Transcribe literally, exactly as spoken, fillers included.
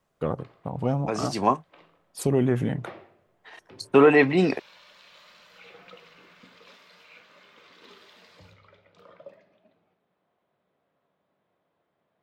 carré. Alors, vraiment, Vas-y, un dis-moi. solo leveling. Solo leveling,